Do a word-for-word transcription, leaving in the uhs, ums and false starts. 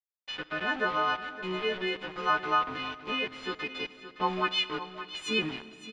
Надо было все-таки помочь сильно.